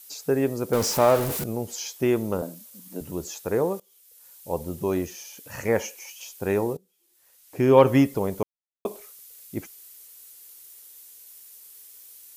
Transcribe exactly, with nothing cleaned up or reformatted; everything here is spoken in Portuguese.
estaríamos a pensar num sistema de duas estrelas, ou de dois restos de estrelas, que orbitam em torno do outro. E